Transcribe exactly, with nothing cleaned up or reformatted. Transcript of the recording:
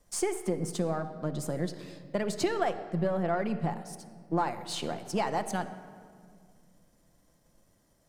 insistence to our legislators that it was too late. The bill had already passed. Liars, she writes. Yeah, that's not